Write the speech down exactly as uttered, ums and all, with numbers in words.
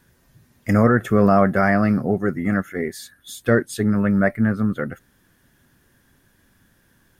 In order to allow dialing over the interface, start signaling mechanisms are defined.